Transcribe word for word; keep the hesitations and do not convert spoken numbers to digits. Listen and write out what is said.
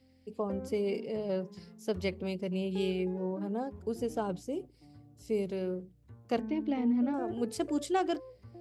कि कौन से सब्जेक्ट में करनी है, ये वो है ना, उस हिसाब से फिर करते हैं प्लान, है ना। मुझसे पूछना अगर